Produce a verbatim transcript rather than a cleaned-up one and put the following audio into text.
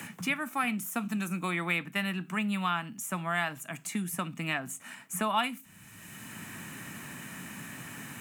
Do you ever find something doesn't go your way, but then it'll bring you on somewhere else or to something else? So I